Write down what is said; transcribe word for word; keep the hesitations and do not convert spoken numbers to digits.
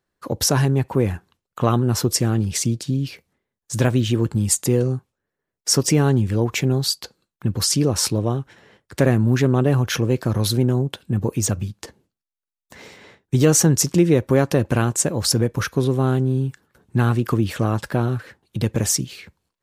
k obsahem, jako je klam na sociálních sítích, zdravý životní styl, sociální vyloučenost nebo síla slova, které může mladého člověka rozvinout nebo i zabít. Viděl jsem citlivě pojaté práce o sebepoškozování, návykových látkách i depresích.